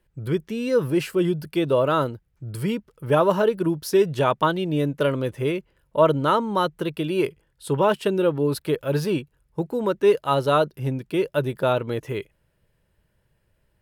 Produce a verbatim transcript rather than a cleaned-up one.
द्वितीय विश्व युद्ध के दौरान, द्वीप व्यावहारिक रूप से जापानी नियंत्रण में थे और नाममात्र के लिए सुभाष चंद्र बोस के अर्ज़ी हुकूमत ए आज़ाद हिंद के अधिकार में थे।